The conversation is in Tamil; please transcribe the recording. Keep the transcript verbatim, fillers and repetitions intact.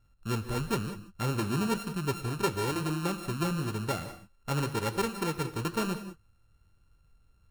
என் பையன் அவங்க யூனிவர்சிட்டியில சொல்ற வேலையெல்லாம் செய்யாம இருந்தா அவனுக்கு ரெஃபரன்ஸ் லெட்டர் கொடுக்காம